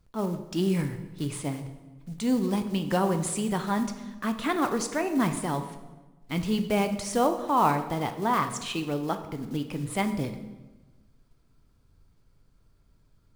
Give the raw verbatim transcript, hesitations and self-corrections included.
"Oh dear," he said, "do let me go and see the hunt. I cannot restrain myself." And he begged so hard that at last she reluctantly consented.